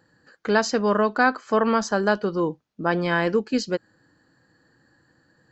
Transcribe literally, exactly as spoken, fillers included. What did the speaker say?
Klase borrokak formaz aldatu du, baina edukiz betetzen du.